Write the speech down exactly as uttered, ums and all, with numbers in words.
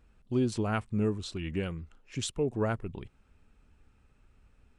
Liz laughed nervously again. She spoke rapidly.